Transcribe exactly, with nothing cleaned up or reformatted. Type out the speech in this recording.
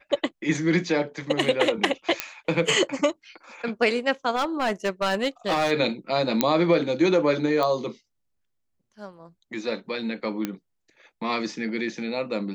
İzmir hiç aktif memeli aranıyor. Balina falan mı acaba, ne ki? Aynen aynen. Mavi balina diyor da balinayı aldım. Tamam. Güzel balina kabulüm. Mavisini grisini nereden